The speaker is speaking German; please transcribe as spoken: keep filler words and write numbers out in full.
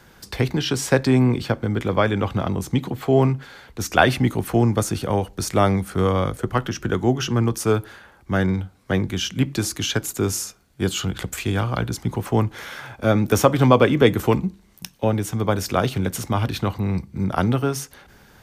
Technisches Setting. Ich habe mir mittlerweile noch ein anderes Mikrofon. Das gleiche Mikrofon, was ich auch bislang für, für praktisch-pädagogisch immer nutze. Mein, mein geliebtes, geschätztes, jetzt schon, ich glaube, vier Jahre altes Mikrofon. Ähm, das habe ich nochmal bei eBay gefunden. Und jetzt haben wir beides gleich. Und letztes Mal hatte ich noch ein, ein anderes.